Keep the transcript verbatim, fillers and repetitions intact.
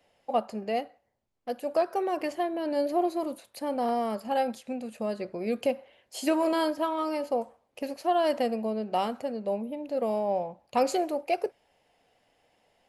것 같은데? 아, 좀 깔끔하게 살면은 서로서로 좋잖아. 사람 기분도 좋아지고. 이렇게 지저분한 상황에서 계속 살아야 되는 거는 나한테는 너무 힘들어. 당신도 깨끗,